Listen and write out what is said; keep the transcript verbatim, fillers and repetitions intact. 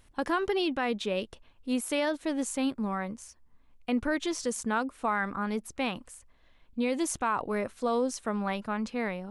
Accompanied by Jake, he sailed for the Saint Lawrence and purchased a snug farm on its banks, near the spot where it flows from Lake Ontario.